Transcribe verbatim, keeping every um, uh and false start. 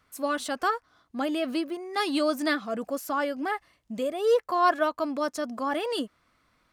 यस वर्ष त मैले विभिन्न योजनाहरूको सहयोगमा धेरै कर रकम बचत गरेँ नि।